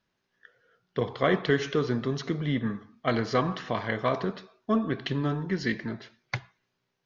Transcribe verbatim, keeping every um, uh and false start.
Doch drei Töchter sind uns geblieben, allesamt verheiratet und mit Kindern gesegnet.